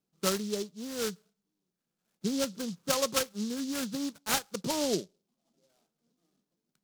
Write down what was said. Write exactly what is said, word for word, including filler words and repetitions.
thirty-eight years. He has been celebrating New Year's Eve at the pool.